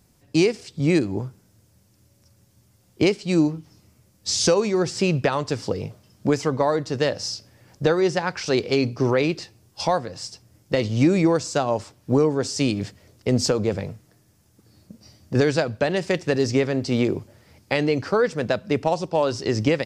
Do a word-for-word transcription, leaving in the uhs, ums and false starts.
If you, if you sow your seed bountifully with regard to this, there is actually a great harvest that you yourself will receive in so giving. There's a benefit that is given to you. And the encouragement that the Apostle Paul is, is giving